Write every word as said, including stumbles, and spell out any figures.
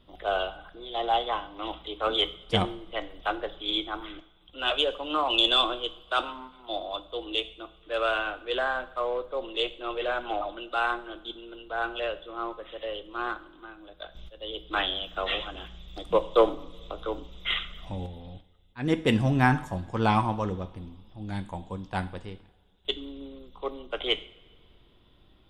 ก็มีหลายๆอย่างเนาะที่เขาเฮ็ดเป็นแผ่นสังกะสีทำหน้าเวียกของน้องนี่เนาะเฮ็ดตำหม้อต้มเล็กเนาะแบบว่าเวลาเขาต้มเล็กเนาะเวลาหม้อมันบางเนาะดินมันบางแล้วซุเฮาก็จะได้มากมากแล้วก็จะได้เฮ็ดใหม่ให้เขาหั่นน่ะให้พวกต้มเขาต้มโอ้อันนี้เป็นโรงงานของคนลาวเฮาบ่หรือว่าเป็นโรงงานของคนต่างประเทศเป็นคนประเทศ